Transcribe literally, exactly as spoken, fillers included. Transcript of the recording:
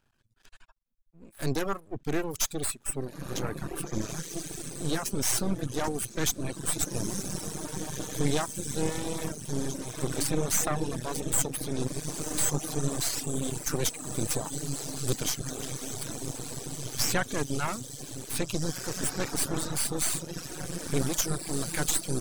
Endeavor оперира в четиридесет и кусур държави, както споменах. И аз не съм видял успешна екосистема, която да е прогресира само на база на собствения, собствения си човешки потенциал, вътрешен. Всяка една, всеки един такъв успех е свързан с привличането на качествени